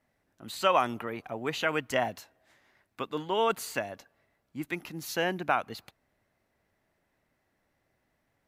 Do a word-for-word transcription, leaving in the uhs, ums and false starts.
I'm so angry, I wish I were dead. But the Lord said, you've been concerned about this